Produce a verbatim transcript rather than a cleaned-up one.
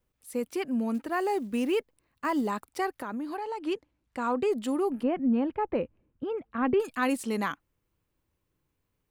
ᱥᱮᱪᱮᱫ ᱢᱚᱱᱛᱨᱟᱞᱚᱭ ᱵᱤᱨᱤᱫ ᱟᱨ ᱞᱟᱠᱪᱟᱨ ᱠᱟᱹᱢᱤᱦᱚᱨᱟ ᱞᱟᱹᱜᱤᱫ ᱠᱟᱹᱣᱰᱤ ᱡᱩᱲᱩ ᱜᱮᱫ ᱧᱮᱞ ᱠᱟᱛᱮ ᱤᱧ ᱟᱹᱰᱤᱧ ᱟᱹᱲᱤᱥ ᱞᱮᱱᱟ ᱾